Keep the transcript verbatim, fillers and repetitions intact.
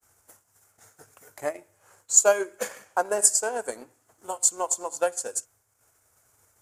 Okay? So, and they're serving lots and lots and lots of data sets.